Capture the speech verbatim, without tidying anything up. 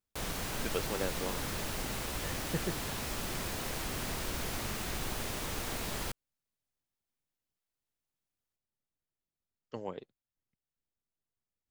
de façon aléatoire. Ouais.